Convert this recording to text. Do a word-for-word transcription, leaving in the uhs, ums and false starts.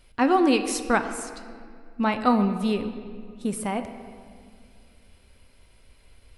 "I've only expressed my own view," he said.